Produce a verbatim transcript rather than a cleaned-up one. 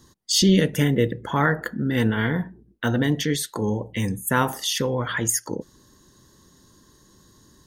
She attended Park Manor Elementary School and South Shore High School.